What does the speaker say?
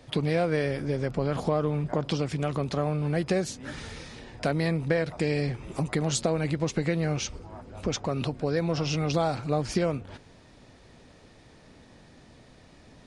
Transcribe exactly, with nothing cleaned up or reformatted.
Oportunidad de, de, de poder jugar un cuartos de final contra un United. También ver que, aunque hemos estado en equipos pequeños, pues cuando podemos o se nos da la opción,